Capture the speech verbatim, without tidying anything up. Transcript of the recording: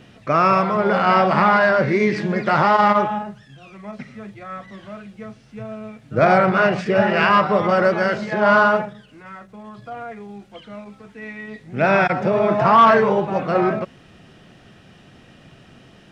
कामलाभाय हि स्मृतः धर्मस्य यापवर्गस्य नाथोठायोपकल्पते